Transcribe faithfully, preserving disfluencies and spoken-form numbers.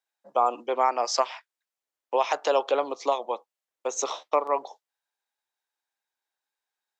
بمعنى صح، هو حتى لو كلام متلخبط بس خرجه.